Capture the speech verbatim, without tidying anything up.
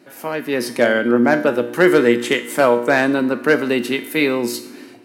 Five years ago, and remember the privilege it felt then and the privilege it feels